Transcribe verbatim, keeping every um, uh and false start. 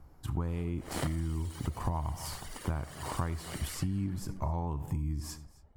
his way to the cross, that Christ receives all of these